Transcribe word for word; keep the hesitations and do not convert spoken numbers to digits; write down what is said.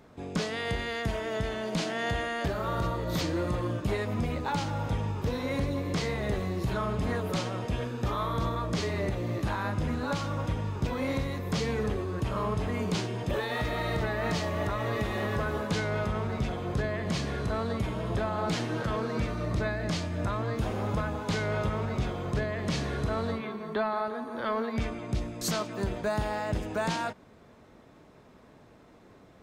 Darling, only you. Something bad is bad.